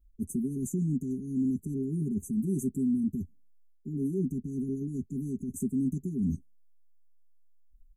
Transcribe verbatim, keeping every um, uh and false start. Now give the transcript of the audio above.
että se vielä sunnuntai-aamuna kello yhdeksän viisikymmentä oli iltapäivällä luokka V kaksikymmentäkolme.